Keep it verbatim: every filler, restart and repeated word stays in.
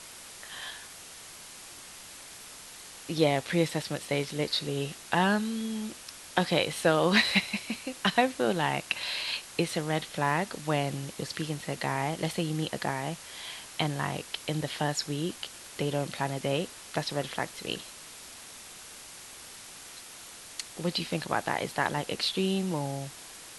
Yeah, pre-assessment stage, literally. Um, okay, so I feel like it's a red flag when you're speaking to a guy. Let's say you meet a guy and like in the first week they don't plan a date. That's a red flag to me. What do you think about that? Is that like extreme or?